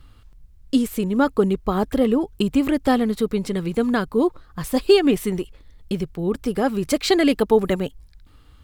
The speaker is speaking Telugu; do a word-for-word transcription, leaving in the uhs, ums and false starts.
ఈ సినిమా కొన్ని పాత్రలు, ఇతివృత్తాలను చూపించిన విధం నాకు అసహ్యమేసింది. ఇది పూర్తిగా విచక్షణ లేకపోవటమే.